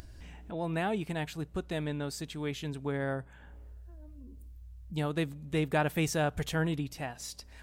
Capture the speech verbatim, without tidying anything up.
And well, now you can actually put them in those situations where, you know, they've they've got to face a paternity test.